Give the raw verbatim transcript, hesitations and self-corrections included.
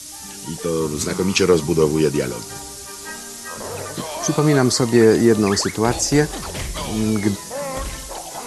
I to znakomicie rozbudowuje dialog. Przypominam sobie jedną sytuację, gdy